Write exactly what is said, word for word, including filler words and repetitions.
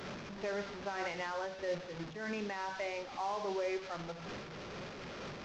service design analysis and journey mapping, all the way from the